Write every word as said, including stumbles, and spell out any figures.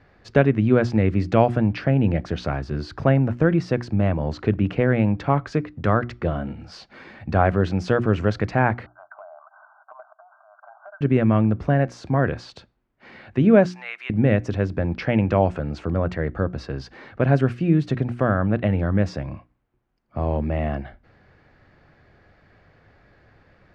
studied the U S Navy's dolphin training exercises, claimed the thirty-six mammals could be carrying toxic dart guns. Divers and surfers risk attack to be among the planet's smartest. The U S Navy admits it has been training dolphins for military purposes, but has refused to confirm that any are missing. Oh man.